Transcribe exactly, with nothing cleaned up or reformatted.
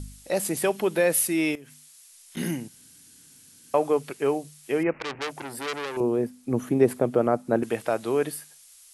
É assim, se eu pudesse... algo eu, eu, eu ia prever o Cruzeiro no fim desse campeonato na Libertadores.